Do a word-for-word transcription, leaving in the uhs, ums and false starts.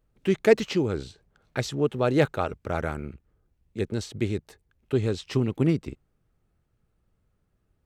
تُہۍ کتہِ چھِو حض اَسہِ ووت واریاہ کال پرٛاران ییٚتنس بِہِتھ تُہۍ حض چھِو نہٕ کُنی تہِ۔